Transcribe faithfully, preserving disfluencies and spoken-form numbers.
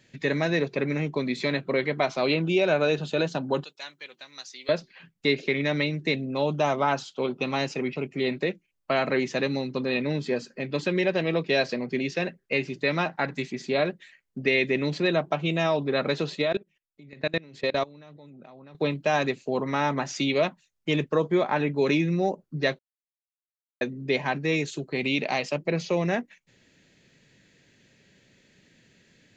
tema de los términos y condiciones, porque ¿qué pasa? Hoy en día las redes sociales se han vuelto tan, pero tan masivas que genuinamente no da abasto el tema del servicio al cliente para revisar un montón de denuncias. Entonces mira también lo que hacen, utilizan el sistema artificial de denuncia de la página o de la red social, intentan denunciar a una, a una cuenta de forma masiva y el propio algoritmo ya dejar de sugerir a esa persona